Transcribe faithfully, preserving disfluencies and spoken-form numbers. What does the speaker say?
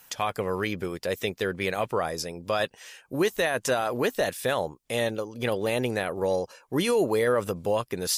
talk of a reboot, I think there would be an uprising. But with that, uh, with that film and, you know, landing that role, were you aware of the book and the